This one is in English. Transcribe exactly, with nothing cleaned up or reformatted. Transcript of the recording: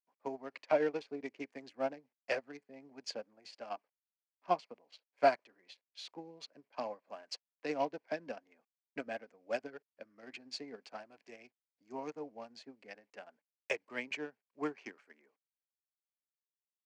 who work tirelessly to keep things running, everything would suddenly stop. Hospitals, factories, schools, and power plants, they all depend on you. No matter the weather, emergency, or time of day, you're the ones who get it done. At Grainger, we're here for you.